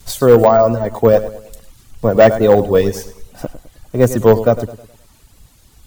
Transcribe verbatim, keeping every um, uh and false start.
for a while, and then I quit. Went back to the old ways. I guess they both got their